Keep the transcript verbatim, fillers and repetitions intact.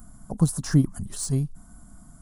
What was the treatment, you see?